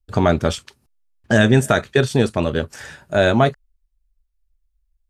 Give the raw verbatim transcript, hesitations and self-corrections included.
komentarz. Więc tak, pierwszy news, panowie. Mike